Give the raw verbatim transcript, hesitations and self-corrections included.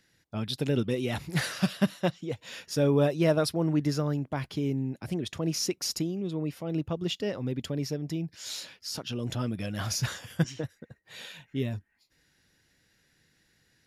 Oh, just a little bit, yeah. yeah. So, uh, yeah, that's one we designed back in, I think it was twenty sixteen was when we finally published it, or maybe twenty seventeen. Such a long time ago now. So. yeah.